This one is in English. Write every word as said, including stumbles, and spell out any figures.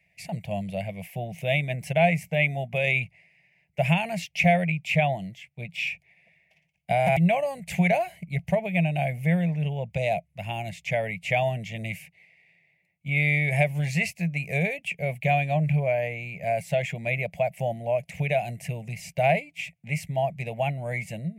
Sometimes I have a full theme, and today's theme will be the Harness Charity Challenge, which uh, if you're not on Twitter, you're probably going to know very little about the Harness Charity Challenge. And if you have resisted the urge of going onto a uh, social media platform like Twitter until this stage, this might be the one reason